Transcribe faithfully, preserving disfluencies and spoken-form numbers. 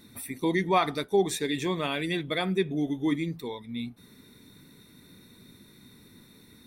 Il traffico riguarda corse regionali nel Brandeburgo e dintorni.